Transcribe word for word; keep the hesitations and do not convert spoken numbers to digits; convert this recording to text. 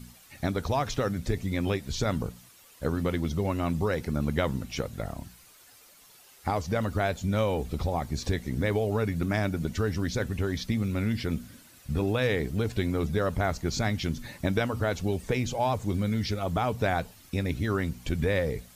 And the clock started ticking in late December. Everybody was going on break, and then the government shut down. House Democrats know the clock is ticking. They've already demanded that Treasury Secretary Steven Mnuchin delay lifting those Deripaska sanctions, and Democrats will face off with Mnuchin about that in a hearing today.